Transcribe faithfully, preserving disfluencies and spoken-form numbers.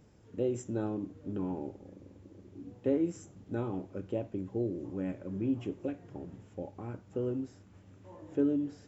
There is now no there is now a gaping hole where a major platform for art films films